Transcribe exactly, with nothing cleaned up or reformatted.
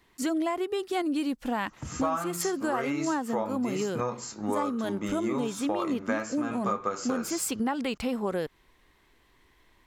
जोंलारि बिगियानगिरिफ्रा मोनसे सोरगोआरि मुवाजों गोमोयो जाय मोनफ्रोम नैजि मिनिटनि उन उन मोनसे सिगनाल दैथायहरो